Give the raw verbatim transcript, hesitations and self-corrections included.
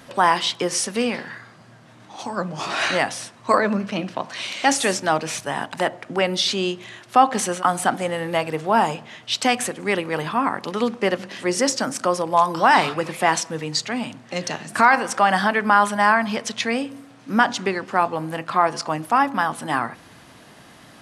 Flash is severe. Horrible. Yes. Horribly painful. Esther has noticed that, that when she focuses on something in a negative way, she takes it really, really hard. A little bit of resistance goes a long way oh. with a fast-moving stream. It does. A car that's going one hundred miles an hour and hits a tree, much bigger problem than a car that's going five miles an hour.